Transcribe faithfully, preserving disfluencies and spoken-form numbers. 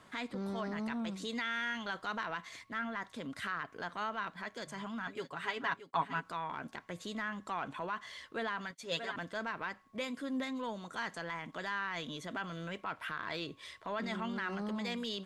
ให้ทุกคนนะกลับไปที่นั่งแล้วก็แบบว่านั่งรัดเข็มขัดแล้วก็แบบถ้าเกิดใช้ห้องน้ำอยู่ก็ให้แบบออกมาก่อนกลับไปที่นั่งก่อนเพราะว่าเวลามันเช็คมันก็แบบว่าเด้งขึ้นเด้งลงมันก็อาจจะแรงก็ได้อย่างงี้ใช่ป่ะมันไม่ปลอดภัยเพราะว่าในห้องน้ำมันก็ไม่ได้มี